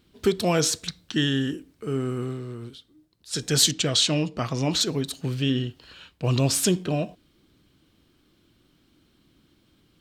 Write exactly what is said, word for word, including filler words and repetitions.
Peut-on expliquer euh, cette situation, par exemple, se retrouver pendant cinq ans